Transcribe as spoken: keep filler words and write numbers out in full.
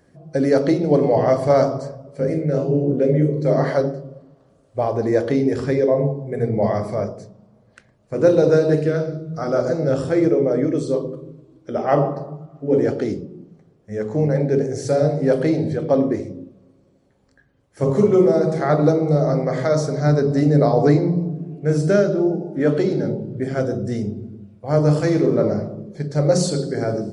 اليقين والمعافاة، فإنه لم يؤت أحد بعد اليقين خيرا من المعافاة. فدل ذلك على أن خير ما يرزق العبد هو اليقين، يكون عند الإنسان يقين في قلبه. فكل ما تعلمنا عن محاسن هذا الدين العظيم نزداد يقينا بهذا الدين، وهذا خير لنا في التمسك بهذا الدين.